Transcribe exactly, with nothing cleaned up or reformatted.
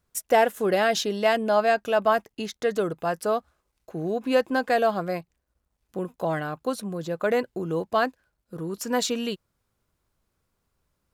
रस्त्यार फुडें आशिल्ल्या नव्या क्लबांत इश्ट जोडपाचो खूब यत्न केलो हांवें, पूण कोणाकूच म्हजेकडेन उलोवपांत रूच नाशिल्ली.